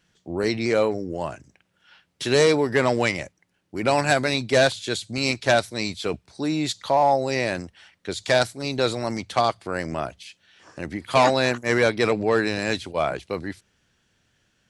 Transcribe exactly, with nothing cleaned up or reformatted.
Radio One. Today we're going to wing it. We don't have any guests, just me and Kathleen. So please call in, because Kathleen doesn't let me talk very much. And if you call in, maybe I'll get a word in edgewise. But before